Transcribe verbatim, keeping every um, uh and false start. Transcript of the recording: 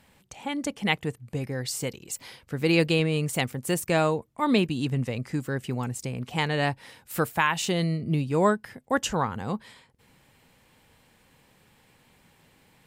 tend to connect with bigger cities. For video gaming, San Francisco, or maybe even Vancouver if you want to stay in Canada. For fashion, New York or Toronto.